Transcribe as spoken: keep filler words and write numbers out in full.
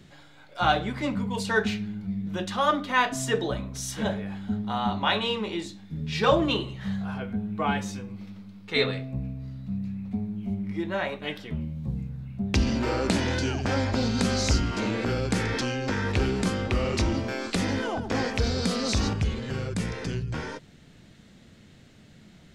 Uh, you can Google search the Tomcat siblings. Yeah, yeah. Uh, my name is Joni. Uh, Bryson. Kaylee. Good night. Thank you.